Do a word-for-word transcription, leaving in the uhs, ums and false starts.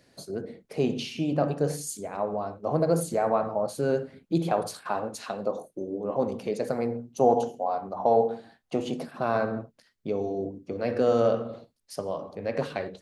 时可以去到一个峡湾，然后那个峡湾哦是一条长长的湖，然后你可以在上面坐船，然后就去看有有那个什么有那个海